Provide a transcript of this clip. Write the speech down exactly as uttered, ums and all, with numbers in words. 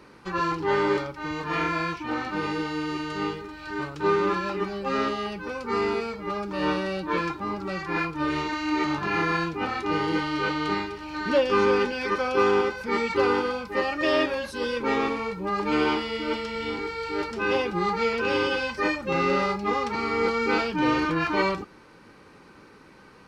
Le jeune coq fut enfermé, si vous voulez, et vous verrez sur le monde de tout côté.